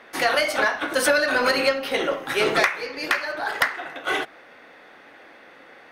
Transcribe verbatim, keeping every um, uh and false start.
कर रहे थे ना तो से बोले मेमोरी गेम खेल लो, गेम का गेम भी हो जाता।